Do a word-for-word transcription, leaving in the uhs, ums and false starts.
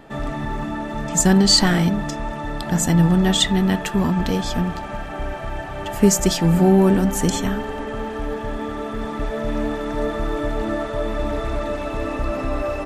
Die Sonne scheint, du hast eine wunderschöne Natur um dich und du fühlst dich wohl und sicher.